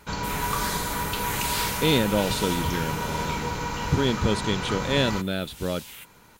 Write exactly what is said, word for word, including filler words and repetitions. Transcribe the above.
And also you hear him on pre- and post-game show and the Mavs broadcast.